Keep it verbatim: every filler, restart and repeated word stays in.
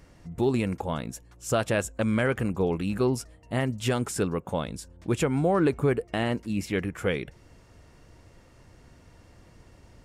bullion coins such as American Gold Eagles, and junk silver coins, which are more liquid and easier to trade.